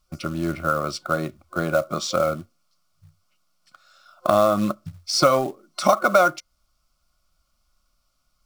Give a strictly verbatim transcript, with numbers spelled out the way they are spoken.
interviewed her. It was a great, great episode. Um, so talk about